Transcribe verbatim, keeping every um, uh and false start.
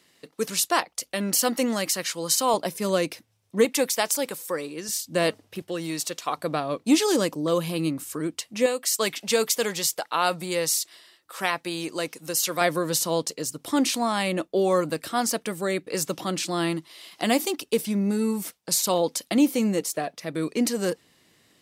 with respect. And something like sexual assault, I feel like rape jokes, that's like a phrase that people use to talk about usually like low-hanging fruit jokes, like jokes that are just the obvious crappy, like the survivor of assault is the punchline or the concept of rape is the punchline. And I think if you move assault, anything that's that taboo, into the